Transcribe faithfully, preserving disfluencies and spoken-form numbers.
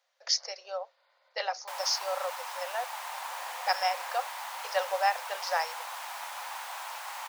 exterior de la Fundació Rockefeller d'Amèrica i del govern del Zaire.